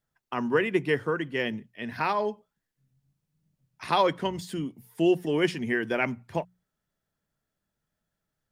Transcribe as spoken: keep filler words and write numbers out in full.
I'm ready to get hurt again. And how how it comes to full fruition here that I'm